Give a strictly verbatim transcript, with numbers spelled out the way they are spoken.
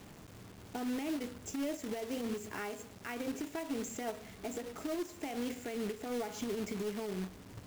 A man with tears welling in his eyes identified himself as a close family friend before rushing into the home.